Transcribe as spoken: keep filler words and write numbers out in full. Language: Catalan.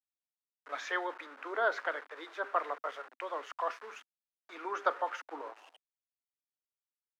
La seua pintura es caracteritza per la pesantor dels cossos i l'ús de pocs colors.